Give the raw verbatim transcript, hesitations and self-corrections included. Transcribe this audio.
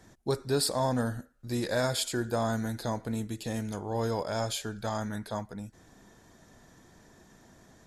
With this honour, the Astor Diamond Company became the Royal Astor Diamond Company.